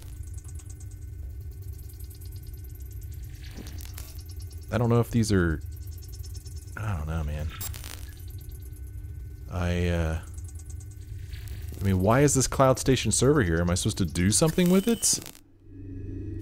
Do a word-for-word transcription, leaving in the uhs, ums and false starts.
I don't know if these are... I don't know, man. I, uh... I mean, why is this Cloud Station server here? Am I supposed to do something with it?